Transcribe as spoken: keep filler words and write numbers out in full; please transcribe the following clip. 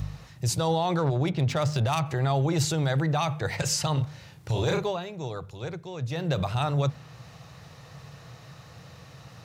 It's no longer, well, we can trust a doctor. No, we assume every doctor has some political angle or political agenda behind what